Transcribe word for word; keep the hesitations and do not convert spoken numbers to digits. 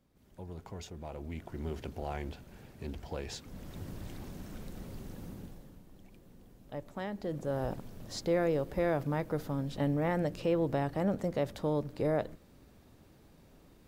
Over the course of about a week, we moved a blind into place. I planted the stereo pair of microphones and ran the cable back. I don't think I've told Garrett.